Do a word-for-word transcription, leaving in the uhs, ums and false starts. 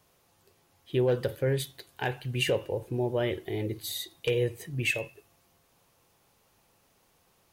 He was the first Archbishop of Mobile and its eighth bishop.